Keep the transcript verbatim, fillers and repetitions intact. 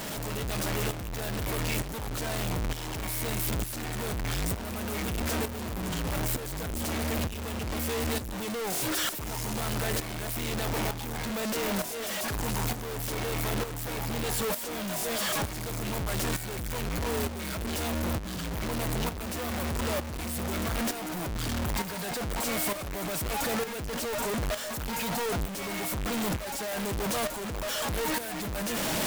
Kulina manilo gani kwa kitu crime sense of work sana manolo nikale ancestor tunakani iwa ni mafele we know unakumanganya ngasina kwa makiuti maneno kumbu kiwe forever not five minutes of fun katika kumamba useless don't go nyapu muna kumapa drama pull up easy we man up kingada chapu kufa baba saka lowe tetoko nikigodi nilungu fukungu pachano wabako weka jumani